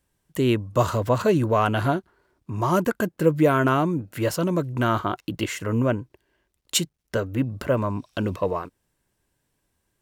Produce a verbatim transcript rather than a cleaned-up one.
ते बहवः युवानः मादकद्रव्याणां व्यसनमग्नाः इति शृण्वन् चित्तविभ्रमम् अनुभवामि।